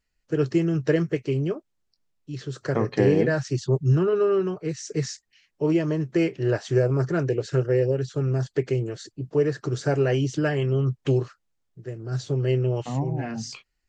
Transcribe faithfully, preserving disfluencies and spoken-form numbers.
pero tiene un tren pequeño y sus Ok. carreteras y su... No, no, no, no, no, es, es obviamente la ciudad más grande, los alrededores son más pequeños y puedes cruzar la isla en un tour de más o menos Oh, unas